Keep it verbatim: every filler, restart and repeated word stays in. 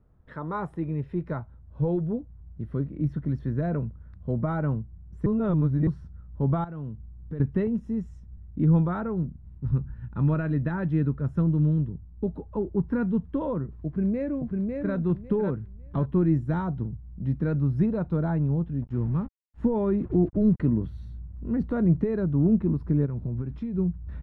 Hamas significa roubo, e foi isso que eles fizeram. Roubaram, segundo roubaram pertences e roubaram a moralidade e a educação do mundo. O, o, o tradutor, o primeiro, o primeiro tradutor primeiro, autorizado de traduzir a Torá em outro idioma foi o Onkelos. Uma história inteira do Onkelos, que ele era um convertido.